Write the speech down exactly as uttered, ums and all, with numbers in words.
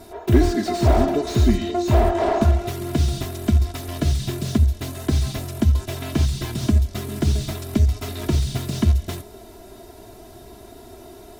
This is a sound of seas.